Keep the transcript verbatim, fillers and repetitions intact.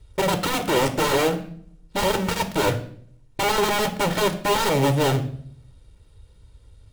And the couple is there, he had better, and I would like to have fun with him.